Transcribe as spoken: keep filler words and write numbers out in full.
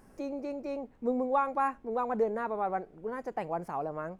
จริงจริงจริงมึงมึงว่างปะมึงว่างมาเดือนหน้าประมาณวันน่าจะแต่งวันเสาร์แหละมั้ง